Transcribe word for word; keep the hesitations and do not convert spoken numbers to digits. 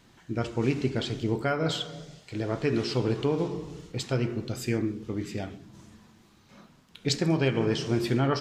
das políticas equivocadas que leva tendo, sobre todo, esta Diputación provincial. Este modelo de subvencionar os